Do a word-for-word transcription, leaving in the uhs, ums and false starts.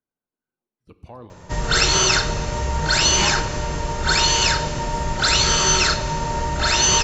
The Parliament.